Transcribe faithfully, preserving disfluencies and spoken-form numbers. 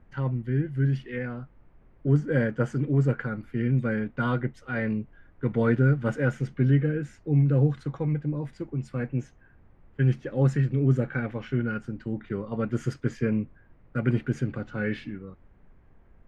haben will, würde ich eher Os äh, das in Osaka empfehlen, weil da gibt es ein Gebäude, was erstens billiger ist, um da hochzukommen mit dem Aufzug, und zweitens finde ich die Aussicht in Osaka einfach schöner als in Tokio. Aber das ist ein bisschen, da bin ich ein bisschen parteiisch über.